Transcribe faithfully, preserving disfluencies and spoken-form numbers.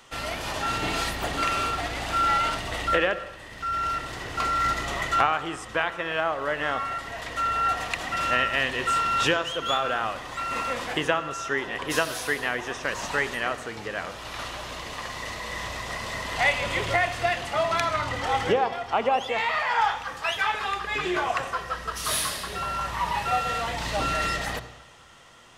Hey, Dad. Uh, he's backing it out right now. And, and it's just about out. He's on the street. He's on the street now. He's just trying to straighten it out so he can get out. Hey, did you catch that toe out on the video? Yeah, I got you. Yeah! I got it on video!